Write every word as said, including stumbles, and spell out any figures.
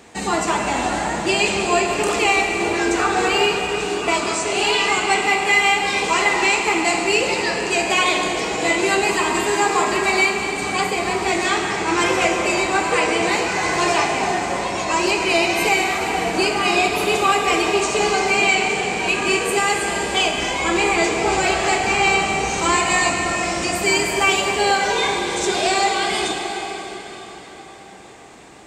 पहुंचाता है। ये कोल्ड फ्रूट है जो हमारी डाइजेशन को प्रॉपर करता है और हमें ठंडक भी देता है। गर्मियों में ज़्यादा से ज़्यादा वाटरमेलन का सेवन करना हमारी हेल्थ के लिए बहुत फायदेमंद हो जाता है। और ये ग्रेप्स है, ये ग्रेप्स भी बहुत बेनिफिशियल होते हैं। इट गिव्स अस हेल्थ, हमें हेल्थ प्रोवाइड करते हैं और दिस इज लाइक शुगर